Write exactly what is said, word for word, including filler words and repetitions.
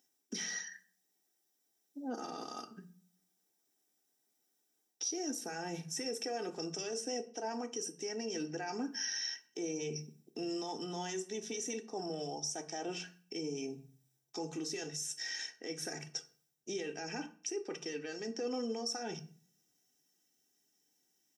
Ah, ¿quién sabe? Sí, es que bueno, con todo ese trama que se tiene y el drama, eh, no, no es difícil como sacar eh, conclusiones. Exacto. Y el, ajá, sí, porque realmente uno no sabe.